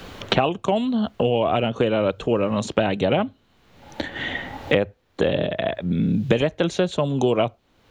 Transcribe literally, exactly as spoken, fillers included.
Calcon och arrangerar Tårarnas bägare. Ett eh, berättelse som går att